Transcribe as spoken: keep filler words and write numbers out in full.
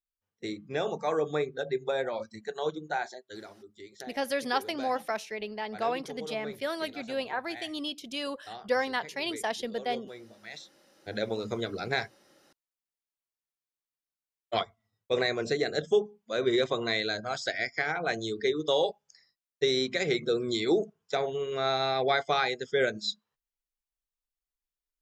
Thì nếu mà có roaming đến điểm B rồi thì kết nối chúng ta sẽ tự động được chuyển sang. Because there's nothing more frustrating than going to the gym, feeling like you're doing everything you need to do during that training session, but then để mọi người không nhầm lẫn ha. Rồi, phần này mình sẽ dành ít phút bởi vì cái phần này là nó sẽ khá là nhiều cái yếu tố. Thì cái hiện tượng nhiễu trong uh, Wi-Fi interference